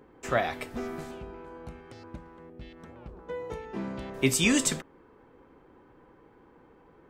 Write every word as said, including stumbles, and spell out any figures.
track. It's used to